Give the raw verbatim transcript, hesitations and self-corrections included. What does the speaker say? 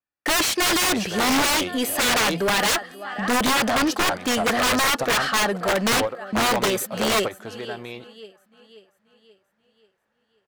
कृष्णले भीमलाई इशाराद्वारा दुर्योधनको तिघ्रामा प्रहार गर्ने निर्देश दिए।